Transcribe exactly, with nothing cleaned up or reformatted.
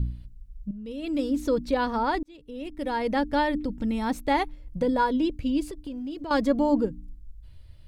में नेईं सोचेआ हा जे एह् कराए दा घर तुप्पने आस्तै दलाली फीस किन्नी वाजब होग!